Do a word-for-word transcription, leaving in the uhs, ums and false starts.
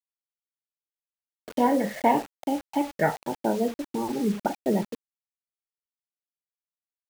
khá là khác khác khác rõ so với các món mì Quảng là